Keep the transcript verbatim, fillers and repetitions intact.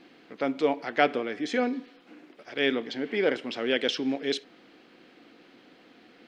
Por lo tanto, acato la decisión, haré lo que se me pide, la responsabilidad que asumo es